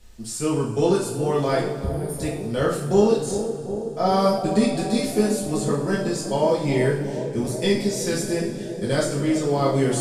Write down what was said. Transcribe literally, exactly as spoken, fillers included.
silver bullets, more like I think Nerf bullets. Uh, the, de the defense was horrendous all year. It was inconsistent, and that's the reason why we are